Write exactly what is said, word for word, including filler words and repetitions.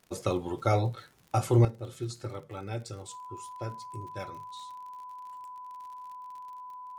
del brocal ha format perfils terraplenats en els costats interns.